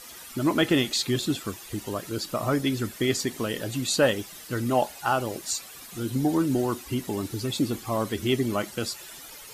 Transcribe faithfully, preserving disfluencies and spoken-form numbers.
And I'm not making any excuses for people like this, but how these are basically, as you say, they're not adults. There's more and more people in positions of power behaving like this.